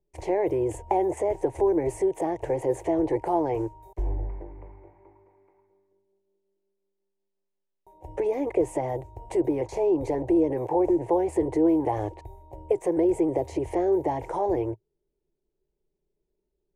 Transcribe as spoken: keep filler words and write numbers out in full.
charities and said the former Suits actress has found her calling. Priyanka said, "To be a change and be an important voice in doing that. It's amazing that she found that calling.